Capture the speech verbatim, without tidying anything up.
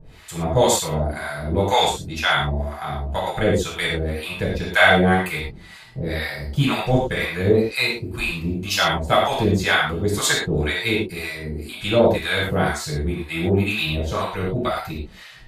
insomma, posto eh, low cost, diciamo, a poco prezzo per intercettare anche eh, chi non può spendere, e quindi, diciamo, sta potenziando questo settore, e eh, i piloti dell'Air France, quindi dei voli di linea, sono preoccupati